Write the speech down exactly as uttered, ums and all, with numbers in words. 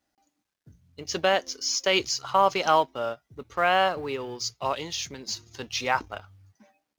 In Tibet, states Harvey Alper, the prayer wheels are instruments for japa.